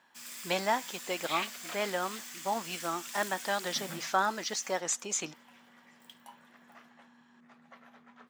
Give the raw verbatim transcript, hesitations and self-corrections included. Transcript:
Mélac était grand, bel homme, bon vivant, amateur de jolies femmes jusqu'à rester célibataire.